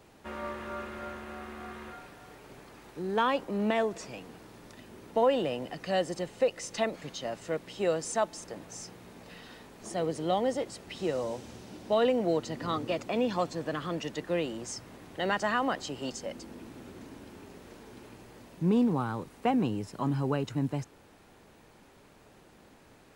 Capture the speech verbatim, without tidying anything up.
Like melting, boiling occurs at a fixed temperature for a pure substance. So as long as it's pure, boiling water can't get any hotter than one hundred degrees, no matter how much you heat it. Meanwhile, Femi's on her way to invest.